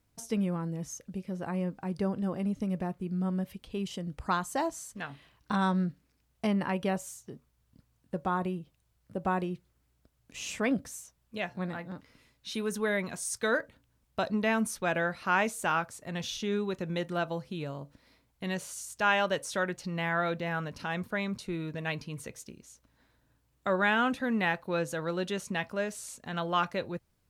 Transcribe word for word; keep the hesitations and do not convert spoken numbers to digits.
trusting you on this because I have, I don't know anything about the mummification process. No. Um, and I guess the body, the body shrinks. Yeah. When it, I, she was wearing a skirt, button-down sweater, high socks, and a shoe with a mid-level heel in a style that started to narrow down the time frame to the nineteen sixties. Around her neck was a religious necklace and a locket with